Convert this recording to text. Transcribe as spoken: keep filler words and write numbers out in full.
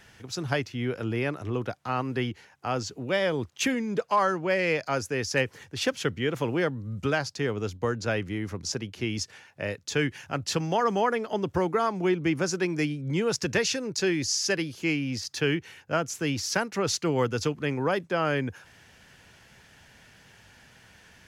Hi to you, Elaine, and hello to Andy as well. Tuned our way, as they say. The ships are beautiful. We are blessed here with this bird's eye view from City Quays uh, too. And tomorrow morning on the programme, we'll be visiting the newest addition to City Quays too. That's the Centra store that's opening right down